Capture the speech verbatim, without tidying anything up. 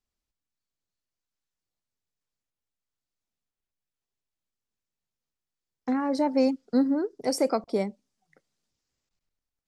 Ah, já vi. Uhum, eu sei qual que é.